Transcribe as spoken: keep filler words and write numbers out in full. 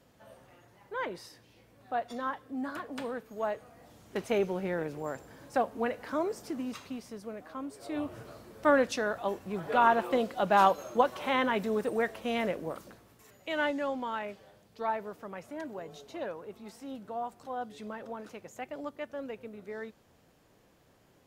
Nice, but not, not worth what the table here is worth. So when it comes to these pieces, when it comes to furniture, you've got to think about what can I do with it, where can it work? And I know my driver for my sand wedge too. If you see golf clubs, you might want to take a second look at them. They can be very